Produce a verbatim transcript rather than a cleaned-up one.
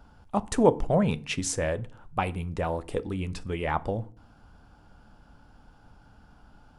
"Up to a point," she said, biting delicately into the apple.